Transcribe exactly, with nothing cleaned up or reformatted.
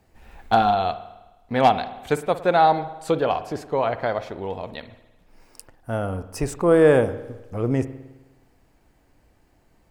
Uh, Milane, představte nám, co dělá Cisco a jaká je vaše úloha v něm. Uh, Cisco je velmi